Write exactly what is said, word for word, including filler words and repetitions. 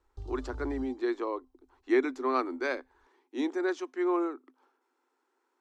우리 작가님이 이제 저 예를 들어놨는데 인터넷 쇼핑을